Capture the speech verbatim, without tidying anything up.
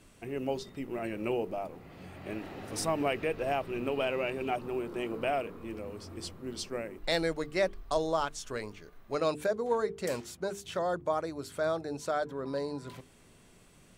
I hear most people around here know about them. And for something like that to happen and nobody around here not know anything about it, you know, it's, it's really strange. And it would get a lot stranger when on February tenth, Smith's charred body was found inside the remains of